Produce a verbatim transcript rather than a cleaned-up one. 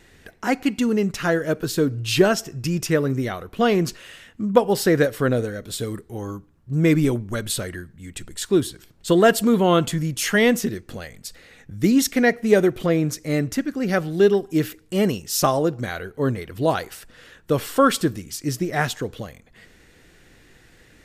I could do an entire episode just detailing the Outer Planes, but we'll save that for another episode or maybe a website or YouTube exclusive. So let's move on to the transitive planes. These connect the other planes and typically have little, if any, solid matter or native life. The first of these is the astral plane.